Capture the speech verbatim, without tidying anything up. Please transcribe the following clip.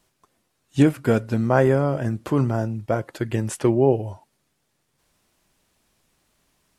You've got the Meyer and Pullman backed against a wall.